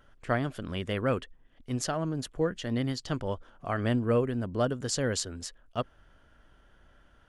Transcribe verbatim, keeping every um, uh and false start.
Triumphantly they wrote, "In Solomon's porch and in his temple our men rode in the blood of the Saracens, up